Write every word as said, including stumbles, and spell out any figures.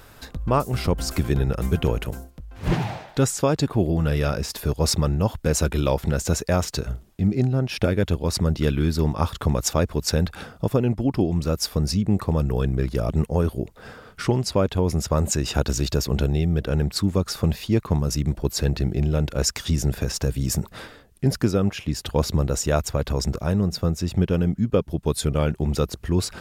Markenshops gewinnen an Bedeutung. Das zweite Corona-Jahr ist für Rossmann noch besser gelaufen als das erste. Im Inland steigerte Rossmann die Erlöse um acht Komma zwei Prozent auf einen Bruttoumsatz von sieben Komma neun Milliarden Euro. Schon zweitausendzwanzig hatte sich das Unternehmen mit einem Zuwachs von vier Komma sieben Prozent im Inland als krisenfest erwiesen. Insgesamt schließt Rossmann das Jahr zweitausendeinundzwanzig mit einem überproportionalen Umsatzplus